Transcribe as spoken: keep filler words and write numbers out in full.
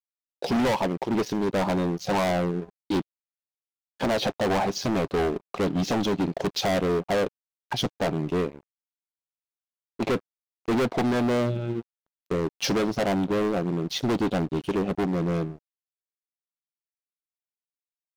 굴러 한 굴겠습니다 하는 생활이 편하셨다고 했음에도 그런 이성적인 고찰을 하, 하셨다는 게, 이게 되게 보면은 네, 주변 사람들 아니면 친구들이랑 얘기를 해보면은